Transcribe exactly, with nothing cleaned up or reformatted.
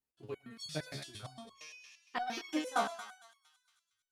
what you expect to college. I like this song.